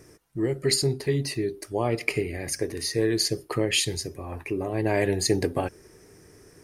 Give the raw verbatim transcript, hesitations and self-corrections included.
Representative Dwight K. asked a series of questions about line items in the budget.